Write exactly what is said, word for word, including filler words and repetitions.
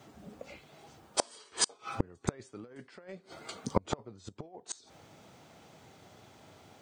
We replace the load tray on top of the supports.